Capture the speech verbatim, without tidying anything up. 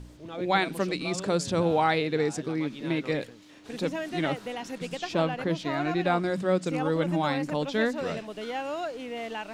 went from the East Coast to Hawaii to basically make it, to, you know, shove Christianity down their throats and ruin Hawaiian culture. Right.